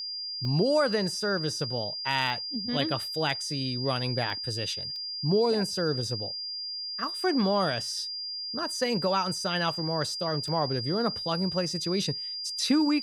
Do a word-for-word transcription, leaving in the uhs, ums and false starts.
more than serviceable at mm-hmm. like a flexy running back position. More yeah. than serviceable. Alfred Morris, I'm not saying go out and sign Alfred Morris, start him tomorrow, but if you're in a plug and play situation, it's two weeks